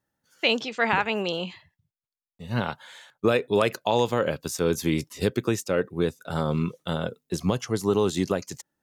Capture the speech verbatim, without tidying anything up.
Thank you for having me. Yeah. Like like all of our episodes, we typically start with um, uh, as much or as little as you'd like to